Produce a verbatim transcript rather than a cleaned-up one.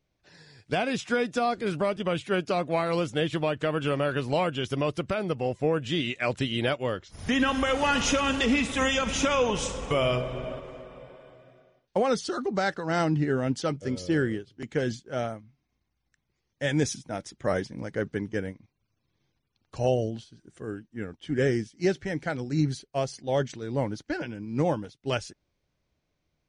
That is Straight Talk. It is brought to you by Straight Talk Wireless, nationwide coverage of America's largest and most dependable four G L T E networks. The number one show in the history of shows. Uh, I want to circle back around here on something uh, serious because, um, and this is not surprising, like I've been getting calls for, you know, two days. E S P N kind of leaves us largely alone. It's been an enormous blessing.